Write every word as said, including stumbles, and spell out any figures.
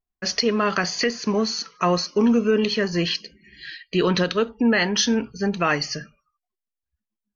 Das Thema Rassismus aus ungewöhnlicher Sicht. Die unterdrückten Menschen sind Weiße.